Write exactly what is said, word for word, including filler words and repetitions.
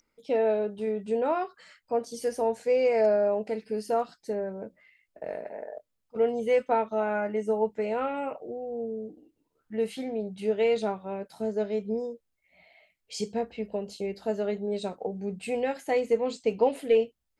euh, du, du Nord, quand ils se sont fait euh, en quelque sorte euh, euh, colonisés par euh, les Européens, où le film il durait genre euh, trois heures et demie. J'ai pas pu continuer trois heures et demie, genre au bout d'une heure, ça y est, c'est bon, j'étais gonflée.